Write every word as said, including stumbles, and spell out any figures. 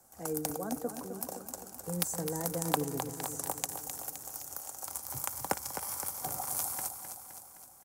I want to cook ensaladang dilis.